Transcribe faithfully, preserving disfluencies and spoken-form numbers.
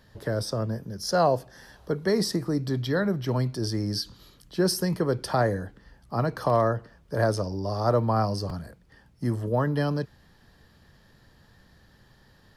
podcasts on it in itself. But basically, degenerative joint disease, just think of a tire on a car that has a lot of miles on it. You've worn down the